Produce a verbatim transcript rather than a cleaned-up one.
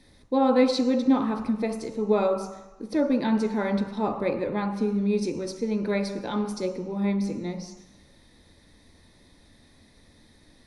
While, although she would not have confessed it for worlds, the throbbing undercurrent of heartbreak that ran through the music was filling Grace with unmistakable homesickness.